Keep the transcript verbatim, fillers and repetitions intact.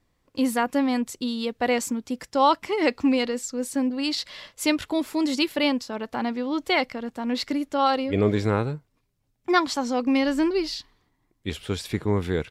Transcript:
Exatamente, e aparece no TikTok a comer a sua sanduíche, sempre com fundos diferentes. Ora está na biblioteca, ora está no escritório. E não diz nada? Não, está só a comer a sanduíche. E as pessoas ficam a ver?